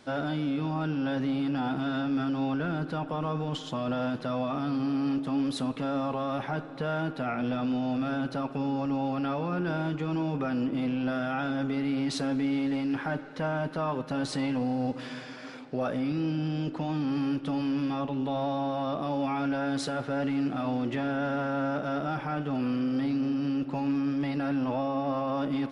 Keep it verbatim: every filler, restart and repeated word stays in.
يا أيها الذين آمنوا لا تقربوا الصلاة وأنتم سكارى حتى تعلموا ما تقولون ولا جنوبا إلا عابري سبيل حتى تغتسلوا وإن كنتم مرضى أو على سفر أو جاء أحد منكم من الغائط